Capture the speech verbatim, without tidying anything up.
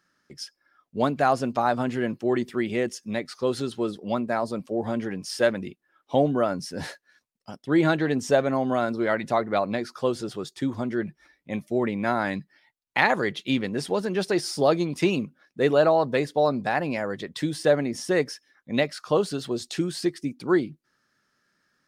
one thousand five hundred forty-three hits. Next closest was one thousand four hundred seventy. Home runs, three hundred seven home runs we already talked about. Next closest was two hundred forty-nine. Average even. This wasn't just a slugging team. They led all of baseball in batting average at two seventy-six. The next closest was two sixty-three.